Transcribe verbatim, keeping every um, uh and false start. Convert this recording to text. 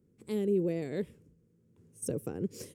anywhere. So fun.